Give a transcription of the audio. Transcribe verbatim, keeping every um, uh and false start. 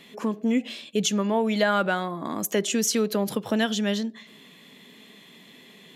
contenu et du moment où il a ben, un statut aussi auto-entrepreneur, j'imagine.